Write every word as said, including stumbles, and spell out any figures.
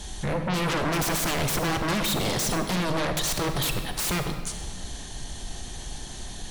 neither necessary subordination is in any large establishment of servants.